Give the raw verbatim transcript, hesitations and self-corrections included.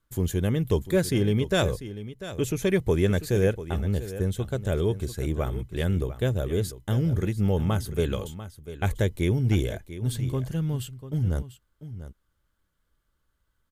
funcionamiento casi ilimitado. Los usuarios podían acceder a un extenso catálogo que se iba ampliando cada vez a un ritmo más veloz, hasta que un día nos encontramos una